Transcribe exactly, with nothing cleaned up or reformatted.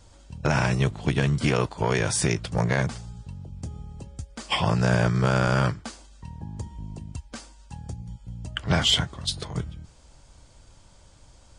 lányok hogyan gyilkolja szét magát, hanem uh, lássák azt, hogy